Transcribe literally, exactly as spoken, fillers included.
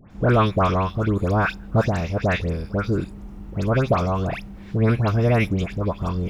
ก็ลองต่อรองเขาดูแต่ว่าเข้าใจเข้าใจเธอก็คือผมก็ต้องต่อรองแหละไม่งั้นทำให้ไม่ได้จริงๆก็บอกเขางี้